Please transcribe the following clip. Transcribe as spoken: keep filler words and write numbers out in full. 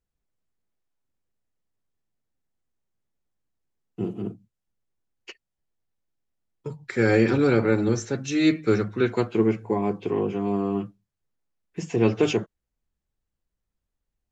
Mm-mm. Ok, allora prendo questa Jeep, c'è pure il quattro per quattro, c'ha- questa in realtà c'ha